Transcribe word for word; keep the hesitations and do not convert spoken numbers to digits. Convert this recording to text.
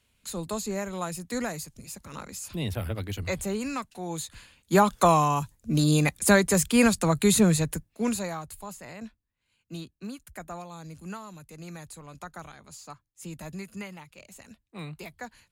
sulla tosi erilaiset yleisöt niissä kanavissa? Niin, se on hyvä kysymys. Että se innokkuus jakaa, niin se on itse asiassa kiinnostava kysymys, että kun sä jaat faseen, niin mitkä tavallaan niin kuin naamat ja nimet sulla on takaraivossa siitä, että nyt ne näkee sen? Mm. Tiedätkö?